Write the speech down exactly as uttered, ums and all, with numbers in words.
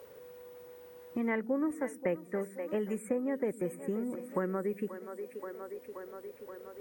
En algunos aspectos, el diseño de Tessin fue modificado.